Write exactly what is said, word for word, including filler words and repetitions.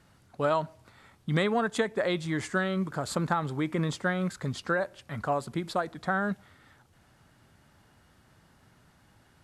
Well, you may want to check the age of your string because sometimes weakening strings can stretch and cause the peep sight to turn.